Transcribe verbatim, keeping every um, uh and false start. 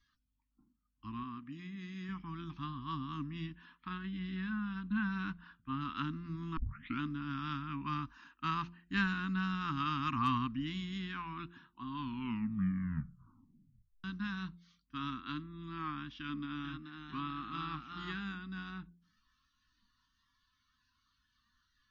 ربيع العام حيانا فأنعشنا وأحيانا ربيع العام فأنعشنا وأحيانا